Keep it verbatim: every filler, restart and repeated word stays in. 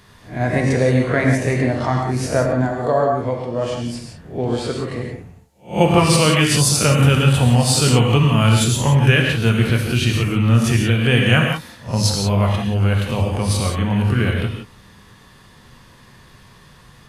And I think today Ukraine has taken a concrete step in that regard. We hope the Russians will reciprocate. Og landslagets assistentleder Thomas Lobben er suspendert, det bekrefter Skiforbundet til V G. Han skal ha vært involvert da hopplandslaget manipulerte.